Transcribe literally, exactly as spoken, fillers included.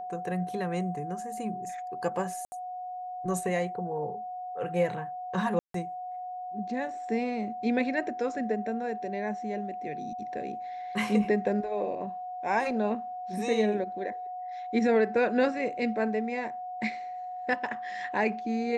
tranquilamente. No sé si si capaz, no sé, hay como guerra, algo así. Ya sé. Imagínate todos intentando detener así al meteorito y intentando. Ay, no, sí sería la Sí, locura. Y sobre todo, no sé, en pandemia, aquí